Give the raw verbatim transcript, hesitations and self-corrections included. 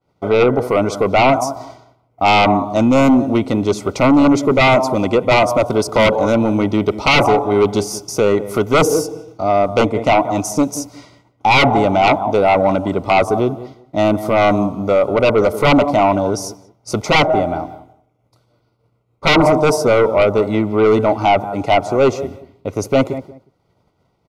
variable for underscore balance. Um, and then we can just return the underscore balance when the get balance method is called. And then when we do deposit, we would just say for this uh, bank account instance, add the amount that I want to be deposited. And from the whatever the from account is, subtract the amount. Problems with this, though, are that you really don't have encapsulation. If this bank